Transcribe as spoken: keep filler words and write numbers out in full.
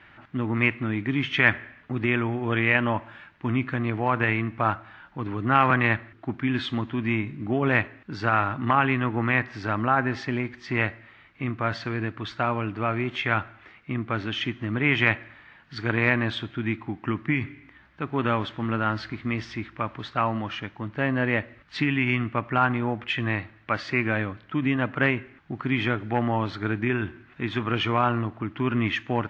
nogometno igrišče, v delu urejeno ponikanje vode in pa odvodnavanje. Kupili smo tudi gole za mali nogomet, za mlade selekcije in pa seveda postavili dva večja in pa zaščitne mreže. Zgrajene so tudi klopi, tako da v spomladanskih mesecih pa postavimo še kontejnerje. Cilji in pa plani občine pa segajo tudi naprej. V Križah bomo zgradili izobraževalno-kulturni šport